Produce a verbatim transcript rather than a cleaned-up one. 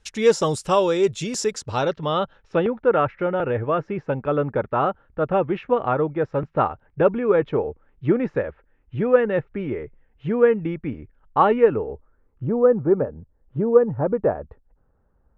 રાષ્ટ્રીય સંસ્થાઓએ G six ભારતમાં સંયુક્ત રાષ્ટ્રના રહેવાસી સંકલનકર્તા તથા વિશ્વ આરોગ્ય સંસ્થા WHO, UNICEF, UNFPA, UNDP, આઈએલઓ, UN women, UN habitat,